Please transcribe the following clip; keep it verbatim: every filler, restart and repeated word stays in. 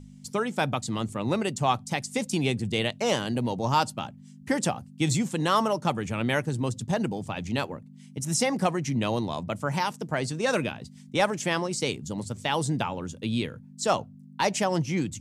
It's thirty-five bucks a month for unlimited talk, text, fifteen gigs of data, and a mobile hotspot. Pure Talk gives you phenomenal coverage on America's most dependable five G network. It's the same coverage you know and love, but for half the price of the other guys. The average family saves almost one thousand dollars a year. So, I challenge you to